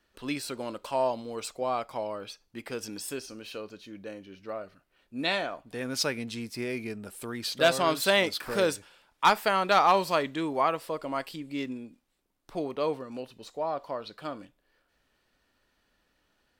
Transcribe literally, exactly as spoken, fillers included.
police are going to call more squad cars because in the system it shows that you're a dangerous driver. Now, damn, that's like in G T A getting the three stars. That's what I'm saying. Because I found out, I was like, dude, why the fuck am I keep getting pulled over and multiple squad cars are coming?